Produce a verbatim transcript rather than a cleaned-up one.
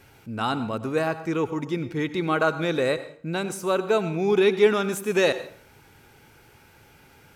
ನಾನ್ ಮದ್ವೆ ಆಗ್ತಿರೋ ಹುಡ್ಗಿನ್ ಭೇಟಿ ಮಾಡಾದ್ಮೇಲೆ ನಂಗ್ ಸ್ವರ್ಗ ಮೂರೇ ಗೇಣು ಅನ್ಸ್ತಿದೆ.